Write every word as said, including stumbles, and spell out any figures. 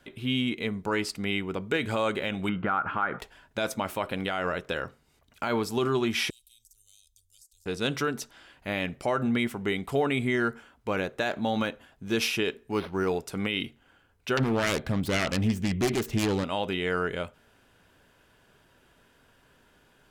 He embraced me with a big hug and we got hyped. That's my fucking guy right there. I was literally shaking throughout the rest of his entrance, and pardon me for being corny here, but at that moment, this shit was real to me. Jeremy Wyatt comes out and he's the biggest heel in all the area.